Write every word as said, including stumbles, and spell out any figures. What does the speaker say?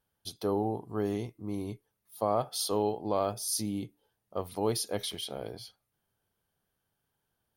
Do, re, mi, fa, sol, la, si, a voice exercise.